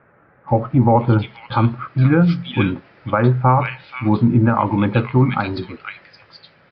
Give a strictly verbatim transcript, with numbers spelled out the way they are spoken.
Auch die Worte Kampfspiele und Wallfahrt wurden in der Argumentation eingesetzt.